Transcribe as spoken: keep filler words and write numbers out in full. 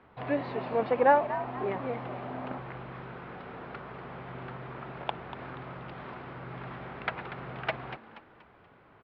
This, you want to check it out? Yeah. yeah.